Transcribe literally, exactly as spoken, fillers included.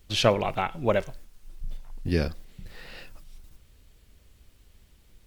a show like that, whatever. Yeah.